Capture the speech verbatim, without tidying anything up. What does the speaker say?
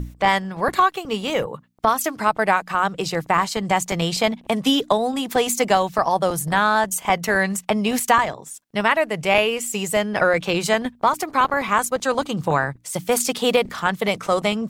then we're talking to you. Boston Proper dot com is your fashion destination and the only place to go for all those nods, head turns, and new styles. No matter the day, season, or occasion, Boston Proper has what you're looking for. Sophisticated, confident clothing